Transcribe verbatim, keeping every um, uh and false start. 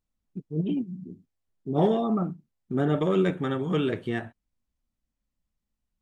ما هو ما, ما انا بقول لك ما انا بقول لك يعني.